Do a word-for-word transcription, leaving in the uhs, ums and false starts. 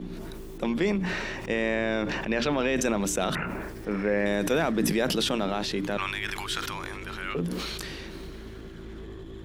אתה מבין? אני עכשיו מראה את זה למסך, ואתה יודע, בטביעת לשון הרע שאיתה לא נגד גרושתו, הם בחיות.